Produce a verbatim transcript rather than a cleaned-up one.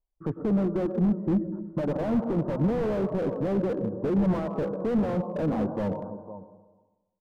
verschillende definities, maar de ranking van Noorwegen, Zweden, Denemarken, Finland en IJsland.